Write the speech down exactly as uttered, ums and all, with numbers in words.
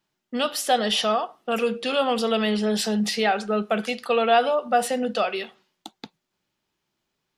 No obstant això, la ruptura amb els elements essencials del Partit Colorado va ser notòria.